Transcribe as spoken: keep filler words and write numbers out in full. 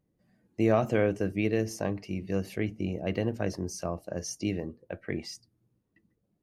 The author of the Vita Sancti Wilfrithi identifies himself as Stephen, a priest.